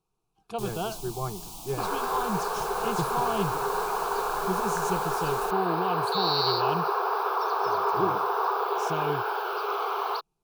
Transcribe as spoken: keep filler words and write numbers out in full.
Covered yeah, that. Just rewind. Yeah. Just rewind. It's fine. Because this is episode four one four, everyone. Ooh. So,